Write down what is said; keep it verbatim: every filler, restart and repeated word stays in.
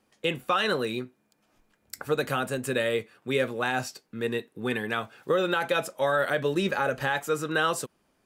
And finally, for the content today, we have last minute winner. Now, Road to the Knockouts are, I believe, out of packs as of now, so